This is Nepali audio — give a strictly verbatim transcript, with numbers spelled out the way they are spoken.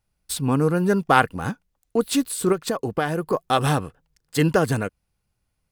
मनोरञ्जन पार्कमा उचित सुरक्षा उपायहरूको अभाव चिन्ताजनक